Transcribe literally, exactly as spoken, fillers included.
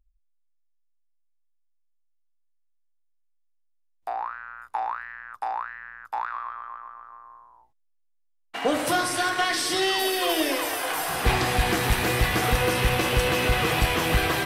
On force la machine.